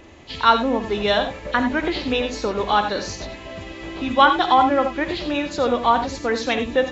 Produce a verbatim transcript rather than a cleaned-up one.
Album of the Year and British Male Solo Artist. He won the honor of British Male Solo Artist for his twenty-fifth